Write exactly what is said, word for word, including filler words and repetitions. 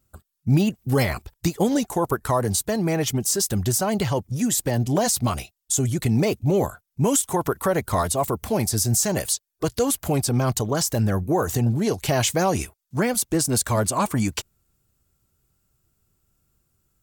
Meet Ramp, the only corporate card and spend management system designed to help you spend less money so you can make more. Most corporate credit cards offer points as incentives, but those points amount to less than their worth in real cash value. Ramp's business cards offer you